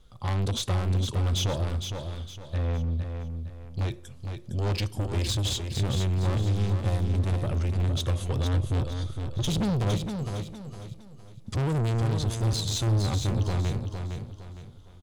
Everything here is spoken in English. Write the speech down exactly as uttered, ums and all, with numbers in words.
understands on a sort of um, like like logical basis, you know what I mean, learning and doing a bit of reading and stuff like that, but it's just been like, probably the main one is if this is something that I think is going to make